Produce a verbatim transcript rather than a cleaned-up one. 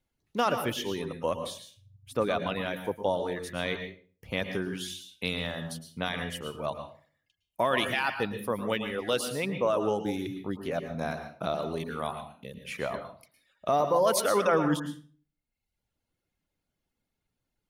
Not officially in the books. Still got Monday Night Football later tonight. Panthers and Niners are, well, already happened from when you're listening, but we'll be recapping that uh, later on in the show. Uh, but let's start with our Rooster.